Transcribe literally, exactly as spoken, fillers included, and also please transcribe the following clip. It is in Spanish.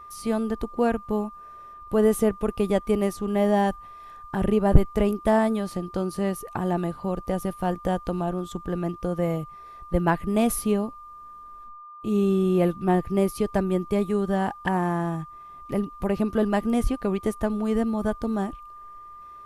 de tu cuerpo, puede ser porque ya tienes una edad arriba de treinta años, entonces a lo mejor te hace falta tomar un suplemento de, de magnesio, y el magnesio también te ayuda a, el, por ejemplo, el magnesio que ahorita está muy de moda tomar,